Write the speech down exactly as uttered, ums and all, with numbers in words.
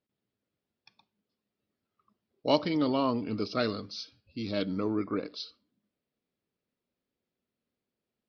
Walking along in the silence, he had no regrets.